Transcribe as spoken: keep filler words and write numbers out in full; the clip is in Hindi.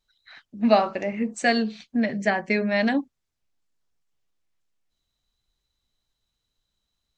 बाप रे, चल न- जाती हूँ मैं ना।